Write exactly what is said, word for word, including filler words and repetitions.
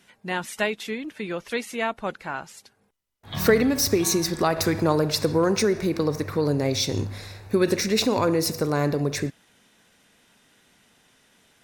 Now stay tuned for your three C R podcast. Freedom of Species would like to acknowledge the Wurundjeri people of the Kulin Nation, who are the traditional owners of the land on which we